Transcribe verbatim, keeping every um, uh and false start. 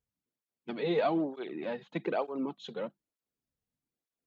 طب ايه او يعني تفتكر اول ماتش جربت